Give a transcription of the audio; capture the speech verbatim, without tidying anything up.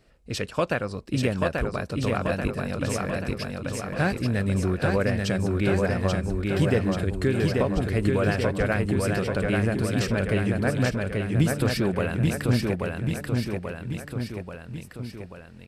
és egy határozott igennel próbálta továbbentíteni a beszélgetést. Hát innen indult a barátságunk Gézával. Kiderült, hogy közös papunk Hegyi Balázs atya ránk úszított a Gézát, hogy ismerkedjünk meg, mert biztos jóba lennénk, biztos jóba lennénk, biztos jóba lennénk, biztos jóba lennénk.